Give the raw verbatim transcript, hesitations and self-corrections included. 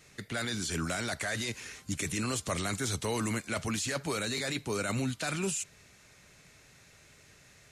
planes de celular en la calle y que tiene unos parlantes a todo volumen, ¿la policía podrá llegar y podrá multarlos?